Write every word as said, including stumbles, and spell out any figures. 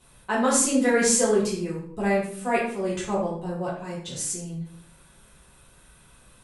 I must seem very silly to you, but I am frightfully troubled by what I have just seen.